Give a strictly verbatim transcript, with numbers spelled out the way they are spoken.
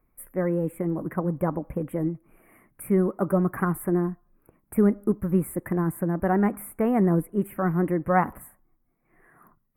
variation, what we call a double pigeon, to a Gomukhasana, to an Upavisa Konasana, but I might stay in those each for one hundred breaths.